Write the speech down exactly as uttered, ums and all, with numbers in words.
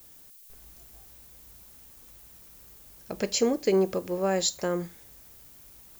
а почему ты не побываешь там